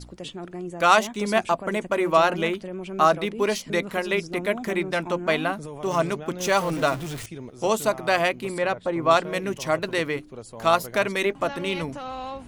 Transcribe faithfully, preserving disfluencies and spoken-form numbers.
ਕਾਸ਼ ਕਿ ਮੈਂ ਆਪਣੇ ਪਰਿਵਾਰ ਲਈ ਆਦਿਪੁਰਸ਼ ਦੇਖਣ ਲਈ ਟਿਕਟ ਖਰੀਦਣ ਤੋਂ ਪਹਿਲਾਂ ਤੁਹਾਨੂੰ ਪੁੱਛਿਆ ਹੁੰਦਾ। ਹੋ ਸਕਦਾ ਹੈ ਕਿ ਮੇਰਾ ਪਰਿਵਾਰ ਮੈਨੂੰ ਛੱਡ ਦੇਵੇ, ਖਾਸ ਕਰ ਮੇਰੀ ਪਤਨੀ ਨੂੰ।